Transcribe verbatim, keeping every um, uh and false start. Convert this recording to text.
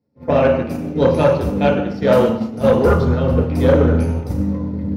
product, well, it's not just advocacy, how it, how it works and how it's put together.